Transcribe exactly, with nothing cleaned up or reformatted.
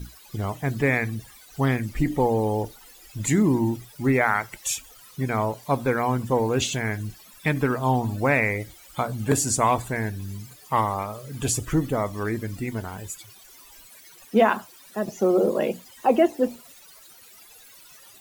you know, and then when people do react, you know, of their own volition in their own way, uh, this is often uh, disapproved of or even demonized. Yeah, absolutely. I guess the